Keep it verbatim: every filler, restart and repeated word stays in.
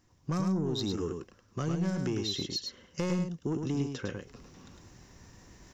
Mount Rosie Road, Marina Bay Suites, and Woodleigh Track.